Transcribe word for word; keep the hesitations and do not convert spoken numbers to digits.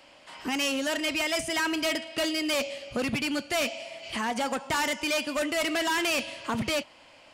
അങ്ങനെ ഹിളർ നബി അലൈഹി സ്വലാമിന്റെ അടുക്കൽ നിന്ന് ഒരു പിടിമുത്ത് രാജ കൊട്ടാരത്തിലേക്ക് കൊണ്ടുവരുമ്പോഴാണ് അവിടെ